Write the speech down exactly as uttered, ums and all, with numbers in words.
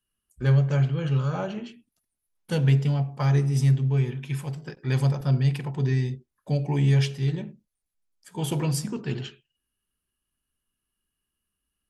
levantar as duas lajes. Também tem uma paredezinha do banheiro que falta te- levantar também, que é para poder concluir as telhas. Ficou sobrando cinco telhas.